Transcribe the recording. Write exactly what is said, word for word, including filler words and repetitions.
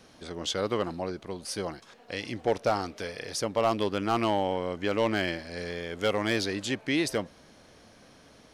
Visto considerato che è una mole di produzione è importante, stiamo parlando del nano vialone veronese I G P, stiamo